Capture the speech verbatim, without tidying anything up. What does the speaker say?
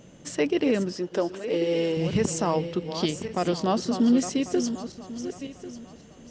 Seguiremos, então, é, ressalto que, para os nossos municípios,